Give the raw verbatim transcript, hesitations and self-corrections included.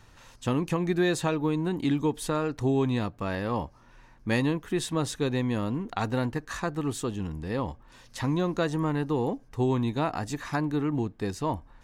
저는 경기도에 살고 있는 일곱 살 도원이 아빠예요. 매년 크리스마스가 되면 아들한테 카드를 써주는데요. 작년까지만 해도 도원이가 아직 한글을 못 떼서